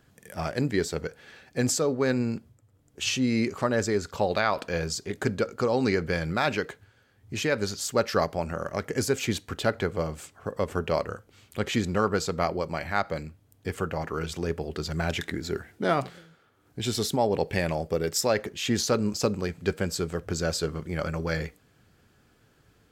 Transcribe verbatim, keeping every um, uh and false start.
uh, envious of it. And so when she, Carnese is called out as it could could only have been magic, she had this sweat drop on her, like as if she's protective of her, of her daughter. Like she's nervous about what might happen if her daughter is labeled as a magic user. No. It's just a small little panel, but it's like she's sudden, suddenly defensive or possessive, you know, in a way.